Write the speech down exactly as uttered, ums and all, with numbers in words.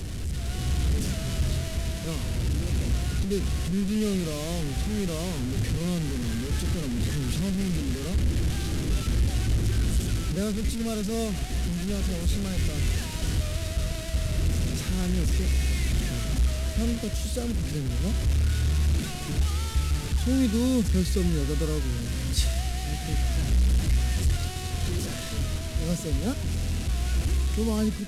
야, 근데 민준이 형이랑 성이랑 뭐 결혼한다는 뭐 어쨌거나 무슨 이상한 분위기인데라? 내가 솔직히 말해서 민준이 형한테 너무 실망했다. 사람이 어떻게 형이 또 출세하면 그렇게 되는 건가? 성이도 별 수 없는 여자더라고. 내가 쌤이야? 너 많이